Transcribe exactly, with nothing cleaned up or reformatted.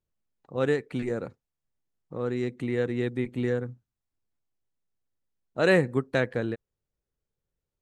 और ये क्लियर, और ये क्लियर, ये भी क्लियर। अरे गुड टैकल।